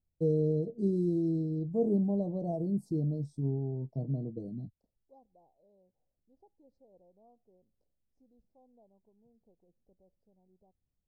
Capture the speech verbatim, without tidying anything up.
eh, e vorremmo lavorare insieme su Carmelo Bene. Guarda, eh, mi fa piacere, no, che si diffondano comunque queste personalità